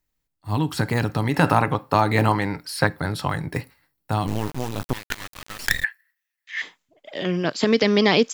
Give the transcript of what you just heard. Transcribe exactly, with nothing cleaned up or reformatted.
Haluatko sä kertoa, mitä tarkoittaa genomin sekvensointi? Tämä on mulle tuntematon asia. No se, miten minä itse